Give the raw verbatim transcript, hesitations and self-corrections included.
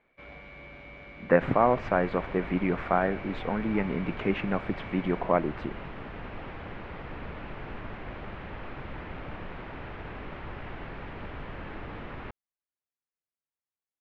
The file size of the video file is only an indication of its video quality.